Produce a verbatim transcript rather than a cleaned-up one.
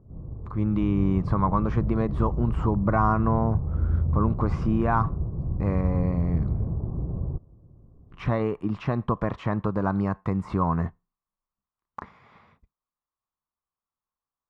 quindi insomma quando c'è di mezzo un suo brano, qualunque sia, eh, c'è il cento per cento della mia attenzione.